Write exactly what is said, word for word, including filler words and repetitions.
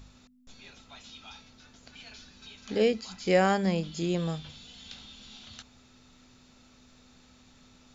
леди диана и дима